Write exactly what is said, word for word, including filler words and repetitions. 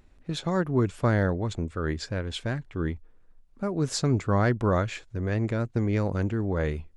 His hardwood fire wasn't very satisfactory, but with some dry brush the men got the meal under way.